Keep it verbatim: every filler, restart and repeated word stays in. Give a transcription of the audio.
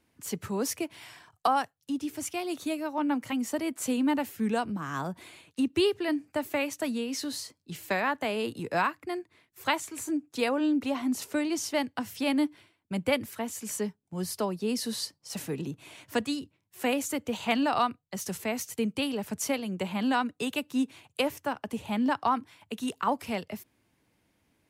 til påske. Og i de forskellige kirker rundt omkring, så er det et tema, der fylder meget. I Bibelen, der faster Jesus i fyrre dage i ørkenen. Fristelsen, djævlen, bliver hans følgesvend og fjende. Men den fristelse modstår Jesus selvfølgelig. Fordi faste, det handler om at stå fast. Det er en del af fortællingen. Det handler om ikke at give efter, og det handler om at give afkald af